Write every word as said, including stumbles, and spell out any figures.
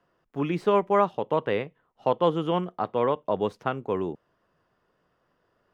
পুলিচৰ পৰা সততে শতযোজন আঁতৰত অৱস্থান কৰোঁ